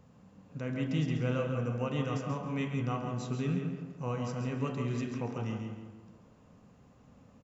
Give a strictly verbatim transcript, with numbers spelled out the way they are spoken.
Diabetes develops when the body does not make enough insulin or is unable to use it properly.